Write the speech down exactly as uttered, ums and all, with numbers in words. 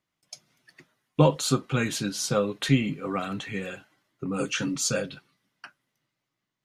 "Lots of places sell tea around here," the merchant said.